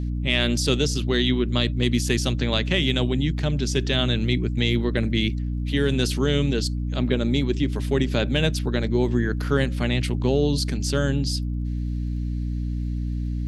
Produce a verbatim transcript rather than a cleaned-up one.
And so this is where you would might maybe say something like, hey, you know, when you come to sit down and meet with me, we're going to be here in this room. This I'm going to meet with you for forty-five minutes. We're going to go over your current financial goals, concerns.